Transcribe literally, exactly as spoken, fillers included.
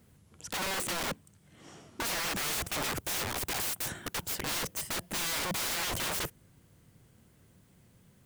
ska man säga. Det är bäst på barnens bäst. Absolut. För att det är